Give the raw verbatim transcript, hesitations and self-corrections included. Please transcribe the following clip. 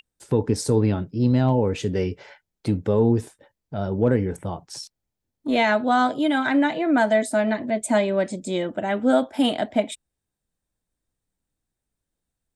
focus solely on email, or should they do both? Uh, what are your thoughts? Yeah, well, you know, I'm not your mother, so I'm not going to tell you what to do, but I will paint a picture